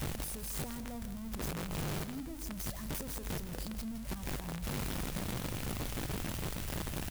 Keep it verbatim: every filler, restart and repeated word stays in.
So Stadler Magazine, readers must access it through the internet archive.